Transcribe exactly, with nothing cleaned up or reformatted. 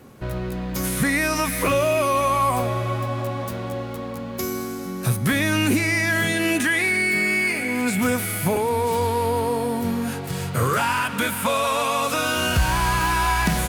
Feel the flow. I've been here in dreams before, right before the